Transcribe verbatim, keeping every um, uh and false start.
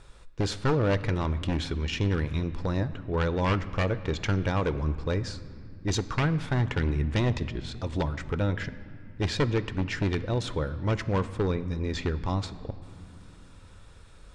This fuller economic use of machinery and plant, where a large product is turned out at one place, is a prime factor in the advantages of large production, a subject to be treated elsewhere much more fully than is here possible.